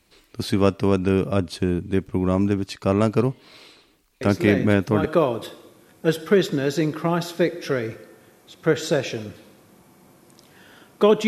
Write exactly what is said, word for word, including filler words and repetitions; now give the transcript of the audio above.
ਤੁਸੀਂ ਵੱਧ ਤੋਂ ਵੱਧ ਅੱਜ ਦੇ ਪ੍ਰੋਗਰਾਮ ਦੇ ਵਿੱਚ ਕਾਲਾਂ ਕਰੋ ਤਾਂ ਕਿ ਮੈਂ ਤੁਹਾਡੇ God as prisoners in Christ's victory procession. God